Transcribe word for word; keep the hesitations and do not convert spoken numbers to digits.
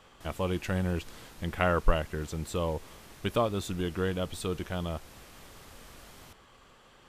athletic trainers and chiropractors. And so we thought this would be a great episode to kind of